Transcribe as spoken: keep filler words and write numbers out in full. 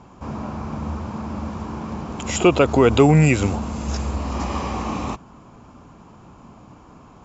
что такое даунизм